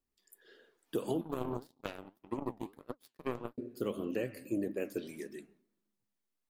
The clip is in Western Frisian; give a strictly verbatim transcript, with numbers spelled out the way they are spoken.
De omwonners waarden ferline wike opskreaun troch in lek yn 'e wetterlieding.